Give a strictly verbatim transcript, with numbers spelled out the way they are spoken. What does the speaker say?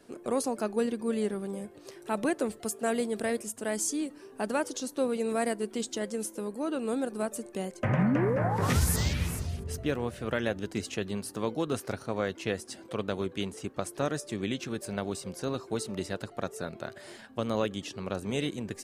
Росалкогольрегулирования. Об этом в постановлении правительства России от двадцать шестого января две тысячи одиннадцатого года номер двадцать пять. С первого февраля две тысячи одиннадцатого года страховая часть трудовой пенсии по старости увеличивается на восемь целых восемь десятых процента. В аналогичном размере индексация